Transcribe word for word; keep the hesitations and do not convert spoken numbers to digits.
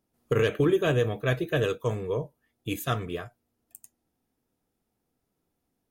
República Democrática del Congo y Zambia.